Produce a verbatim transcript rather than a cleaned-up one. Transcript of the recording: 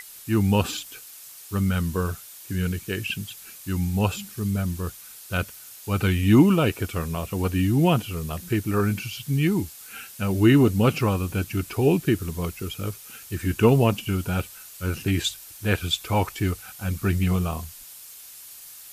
you must remember communications. You must remember that whether you like it or not, or whether you want it or not, people are interested in you. Now, we would much rather that you told people about yourself. If you don't want to do that, well, at least let us talk to you and bring you along.